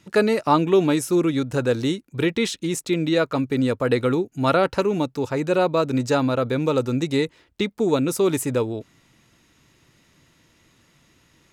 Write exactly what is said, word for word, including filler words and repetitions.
ನಾಲ್ಕನೇ ಆಂಗ್ಲೋ ಮೈಸೂರು ಯುದ್ಧದಲ್ಲಿ, British East India ಕಂಪನಿಯ ಪಡೆಗಳು ಮರಾಠರು ಮತ್ತು ಹೈದರಾಬಾದ್ ನಿಜಾಮರ ಬೆಂಬಲದೊಂದಿಗೆ ಟಿಪ್ಪುವನ್ನು ಸೋಲಿಸಿದವು.